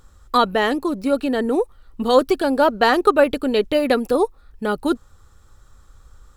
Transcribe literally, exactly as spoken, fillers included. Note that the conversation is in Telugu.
ఆ బ్యాంకు ఉద్యోగి నన్ను భౌతికంగా బ్యాంకు బయటకు నెట్టెయ్యడంతో నాకు